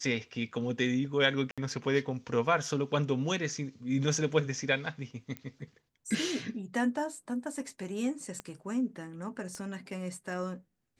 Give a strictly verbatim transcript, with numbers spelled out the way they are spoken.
Sí, es que como te digo, es algo que no se puede comprobar, solo cuando mueres y, y no se le puedes decir a nadie. Sí, y tantas, tantas experiencias que cuentan, ¿no? Personas que han estado